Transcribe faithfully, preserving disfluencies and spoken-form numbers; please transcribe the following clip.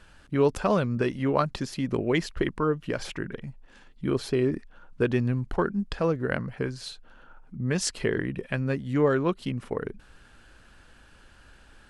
You will tell him that you want to see the waste paper of yesterday. You will say that an important telegram has miscarried and that you are looking for it.